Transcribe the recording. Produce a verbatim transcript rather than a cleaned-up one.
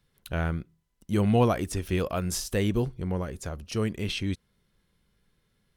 Um, you're more likely to feel unstable. You're more likely to have joint issues.